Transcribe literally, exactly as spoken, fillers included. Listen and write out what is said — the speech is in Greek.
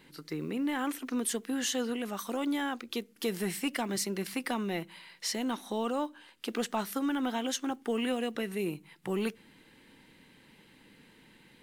Το team είναι άνθρωποι με τους οποίους δούλευα χρόνια και, και δεθήκαμε, συνδεθήκαμε σε ένα χώρο και προσπαθούμε να μεγαλώσουμε ένα πολύ ωραίο παιδί. Πολύ